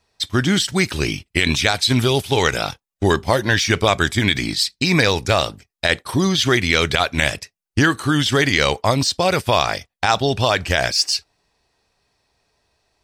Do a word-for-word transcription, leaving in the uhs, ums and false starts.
It's produced weekly in Jacksonville, Florida. For partnership opportunities, email Doug at cruise radio dot net. Hear Cruise Radio on Spotify, Apple Podcasts,